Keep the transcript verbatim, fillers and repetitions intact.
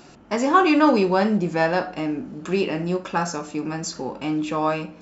as in how do you know we won't develop and breed a new class of humans who enjoy